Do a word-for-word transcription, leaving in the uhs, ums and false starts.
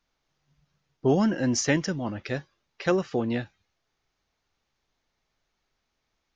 Born in Santa Monica, California.